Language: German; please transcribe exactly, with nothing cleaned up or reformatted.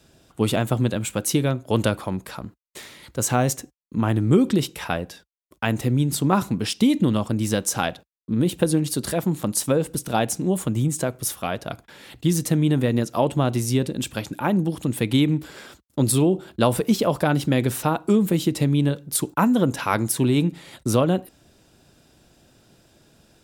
wo ich einfach mit einem Spaziergang runterkommen kann. Das heißt, meine Möglichkeit, einen Termin zu machen, besteht nur noch in dieser Zeit, mich persönlich zu treffen von zwölf bis dreizehn Uhr, von Dienstag bis Freitag. Diese Termine werden jetzt automatisiert entsprechend eingebucht und vergeben. Und so laufe ich auch gar nicht mehr Gefahr, irgendwelche Termine zu anderen Tagen zu legen, sondern